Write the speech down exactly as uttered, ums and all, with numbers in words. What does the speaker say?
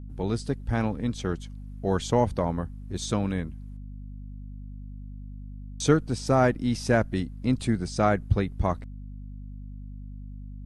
ballistic panel inserts or soft armor is sewn in. Insert the side E S A P I into the side plate pocket.